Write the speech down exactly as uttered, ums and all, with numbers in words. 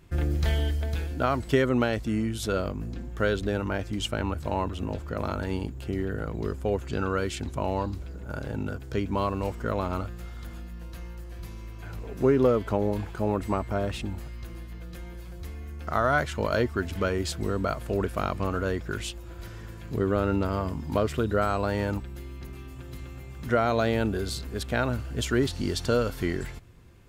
I'm Kevin Matthews, um, president of Matthews Family Farms in North Carolina, Incorporated here. Uh, we're a fourth generation farm uh, in the Piedmont of North Carolina. We love corn. Corn's my passion. Our actual acreage base, we're about forty-five hundred acres. We're running uh, mostly dry land. Dry land is, is kind of, it's risky, it's tough here.